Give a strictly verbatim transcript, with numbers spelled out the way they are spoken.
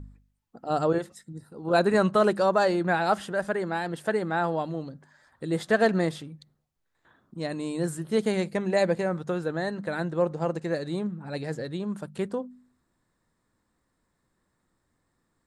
اه او يفتح. وبعدين ينطلق اه بقى إيه، ما يعرفش بقى فارق معاه مش فارق معاه هو عموما. اللي يشتغل ماشي. يعني نزلت لي كده كام لعبه كده من بتوع زمان، كان عندي برضه هارد كده قديم على جهاز قديم فكيته.